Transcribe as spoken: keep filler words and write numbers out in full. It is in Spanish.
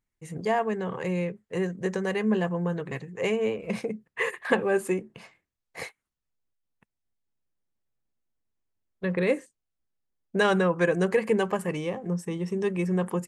Dicen, ya, bueno, eh, eh, detonaremos las bombas nucleares. Eh, algo así. ¿No crees? No, no, pero ¿no crees que no pasaría? No sé, yo siento que es una posibilidad.